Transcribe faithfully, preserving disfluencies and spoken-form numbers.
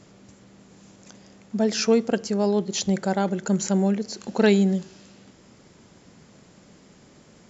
большой противолодочный корабль комсомолец украины